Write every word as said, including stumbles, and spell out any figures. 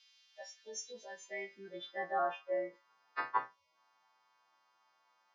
das Christus als Weltenrichter darstellt.